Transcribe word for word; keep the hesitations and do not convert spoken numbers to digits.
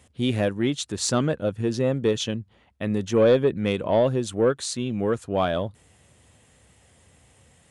He had reached the summit of his ambition, and the joy of it made all his work seem worthwhile.